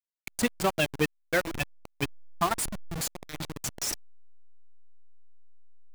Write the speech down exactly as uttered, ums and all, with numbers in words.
continues on that with, with constant